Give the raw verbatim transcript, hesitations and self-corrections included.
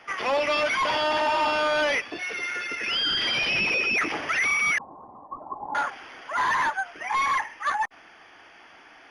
Hold on tight!